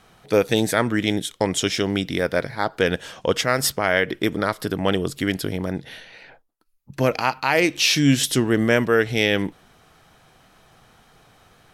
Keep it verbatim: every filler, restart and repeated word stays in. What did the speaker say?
The things I'm reading on social media that happened or transpired even after the money was given to him. And but I, I choose to remember him